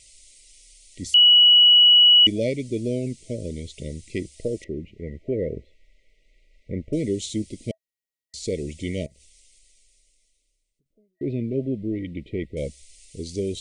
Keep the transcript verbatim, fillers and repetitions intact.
He lighted the lone colonist on Cape Partridge in quarrels, and pointers suit the class, setters do not. It is a noble breed to take up, as those